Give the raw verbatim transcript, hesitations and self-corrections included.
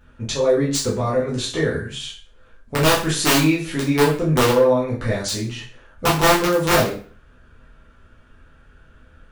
until I reached the bottom of the stairs, when I perceived through the open door along the passage a glimmer of light.